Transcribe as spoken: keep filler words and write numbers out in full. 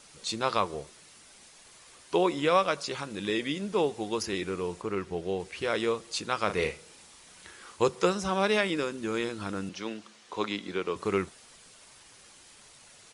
지나가고 또 이와 같이 한 레위인도 그곳에 이르러 그를 보고 피하여 지나가되 어떤 사마리아인은 여행하는 중 거기 이르러 그를